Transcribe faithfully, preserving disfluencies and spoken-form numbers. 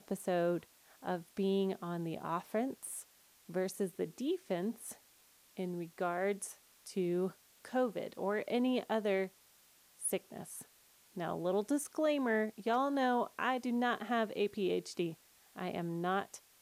episode of being on the offense versus the defense in regards to COVID or any other sickness. Now, a little disclaimer, y'all know I do not have a P H D. I am not